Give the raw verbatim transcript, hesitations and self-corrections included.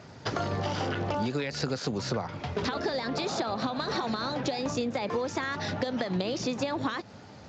一个月吃个四五次吧。饕客两只手好忙好忙，专心在剥虾，根本没时间划。